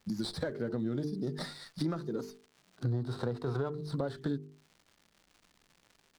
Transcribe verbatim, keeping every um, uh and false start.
diese Stärke der Community. Nee. Wie macht ihr das? Nee, das ist recht. Also wir haben zum Beispiel